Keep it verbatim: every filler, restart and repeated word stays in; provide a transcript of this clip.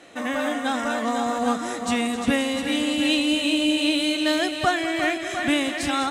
जिब्रील पर बिछा